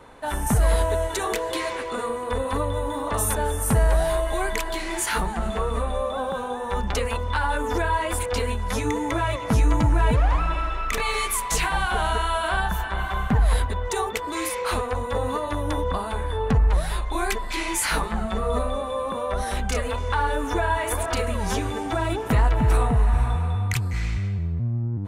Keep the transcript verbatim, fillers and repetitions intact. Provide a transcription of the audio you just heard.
But don't get lost. Work is humble. Daily I rise, daily you write, you write. It's tough, but don't lose hope. Our work is humble. Daily I rise, daily you write that poem.